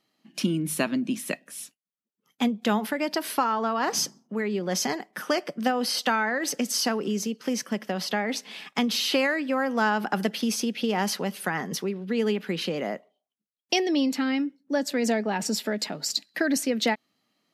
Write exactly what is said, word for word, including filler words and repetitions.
nineteen seventy-six. And don't forget to follow us where you listen. Click those stars. It's so easy. Please click those stars and share your love of the P C P S with friends. We really appreciate it. In the meantime, let's raise our glasses for a toast, courtesy of Jack